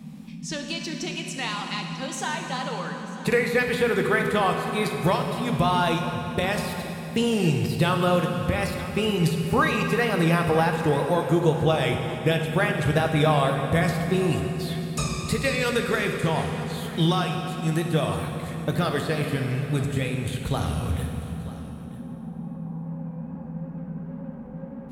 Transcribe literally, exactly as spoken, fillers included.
So get your tickets now at cosi dot org. Today's episode of The Grave Talk is brought to you by Best Fiends. Download Best Fiends free today on the Apple App Store or Google Play. That's friends without the R, Best Fiends. Today on The Grave Talks, Light in the Dark, a conversation with James Cloud.